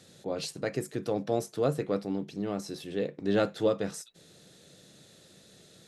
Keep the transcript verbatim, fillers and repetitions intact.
Ouais, je sais pas qu'est-ce que tu en penses toi? C'est quoi ton opinion à ce sujet? Déjà toi perso.